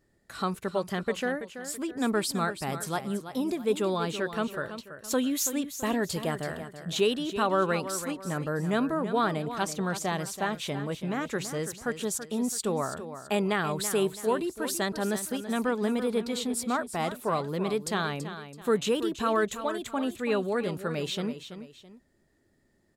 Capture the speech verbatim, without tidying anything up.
Comfortable temperature? Sleep Number smart beds let you individualize your comfort, so you sleep better together. J D Power ranks Sleep Number number one in customer satisfaction with mattresses purchased in-store. And now save forty percent on the Sleep Number limited edition smart bed for a limited time. For J D Power twenty twenty-three award information,